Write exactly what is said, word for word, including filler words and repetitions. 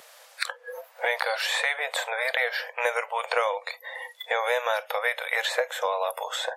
Vienkārši sievietes un vīrieši nevar būt draugi, jo vienmēr pa vidu ir seksuālā puse.